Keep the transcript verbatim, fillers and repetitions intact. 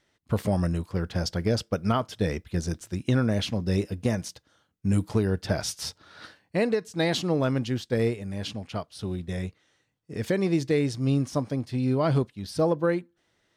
perform a nuclear test, I guess, but not today because it's the International Day Against Nuclear Tests. And it's National Lemon Juice Day and National Chop Suey Day. If any of these days mean something to you, I hope you celebrate.